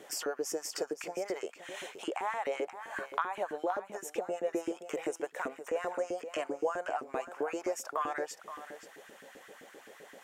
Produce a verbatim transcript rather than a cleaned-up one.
services to the community. He added, "I have loved this community. It has become family and one of my greatest honors."